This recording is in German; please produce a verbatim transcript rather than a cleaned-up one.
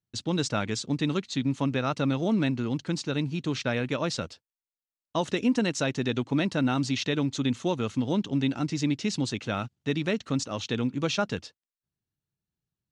des Bundestages und den Rückzügen von Berater Meron Mendel und Künstlerin Hito Steyr geäußert. Auf der Internetseite der Documenta nahm sie Stellung zu den Vorwürfen rund um den Antisemitismus-Eklat, der die Weltkunstausstellung überschattet.